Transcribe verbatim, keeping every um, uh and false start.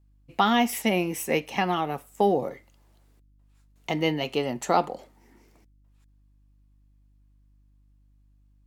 buy things they cannot afford, and then they get in trouble.